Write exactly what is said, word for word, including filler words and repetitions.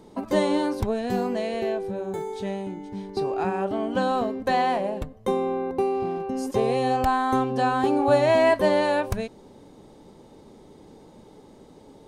Things will never change, so I don't look back. Still I'm dying with every